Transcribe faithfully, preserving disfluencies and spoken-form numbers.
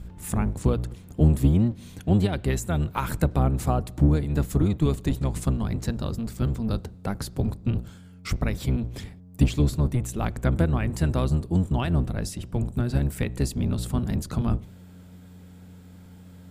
Frankfurt und Wien. Und ja, gestern Achterbahnfahrt pur. In der Früh durfte ich noch von neunzehntausendfünfhundert DAX-Punkten sprechen. Die Schlussnotiz lag dann bei neunzehntausendneununddreißig Punkten, also ein fettes Minus von eins Komma